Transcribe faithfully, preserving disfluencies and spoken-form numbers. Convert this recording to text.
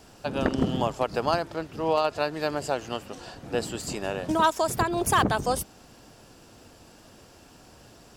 În număr foarte mare pentru a transmite mesajul nostru de susținere. Nu a fost anunțat, a fost